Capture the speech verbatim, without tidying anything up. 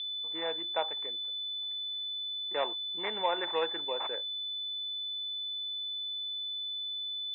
فيها دي بتاعتك انت. يلا، مين مؤلف رواية البؤساء؟